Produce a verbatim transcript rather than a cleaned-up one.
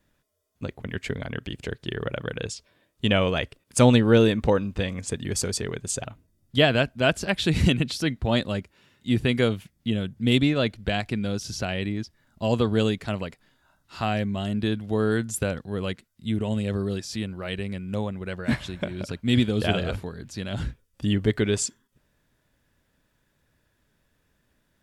like when you're chewing on your beef jerky or whatever it is. You know, like it's only really important things that you associate with the sound. Yeah, that that's actually an interesting point. Like you think of, you know, maybe like back in those societies, all the really kind of like high-minded words that were like you'd only ever really see in writing and no one would ever actually use. Like maybe those yeah, are the yeah. F words, you know? The ubiquitous